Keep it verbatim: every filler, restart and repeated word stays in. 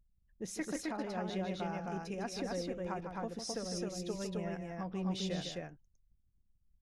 Le secrétariat général était assuré par le professeur et historien Henri Michel.